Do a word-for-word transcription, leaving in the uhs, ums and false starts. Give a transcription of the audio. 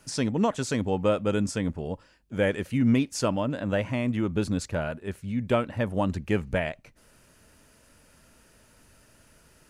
Singapore, not just Singapore, but but in Singapore, that if you meet someone and they hand you a business card, if you don't have one to give back,